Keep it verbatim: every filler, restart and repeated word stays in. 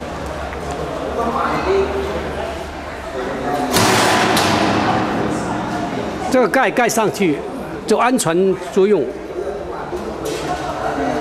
这个盖盖上去，就安全作用。